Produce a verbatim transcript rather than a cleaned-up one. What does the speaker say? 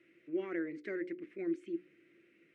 water and started to perform C